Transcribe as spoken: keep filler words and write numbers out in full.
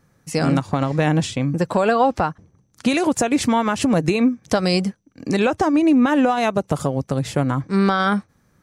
נכון, הרבה אנשים. זה כל אירופה. גילי רוצה לשמוע משהו מדהים? תמיד. לא תאמיני מה לא היה בתחרות הראשונה. מה?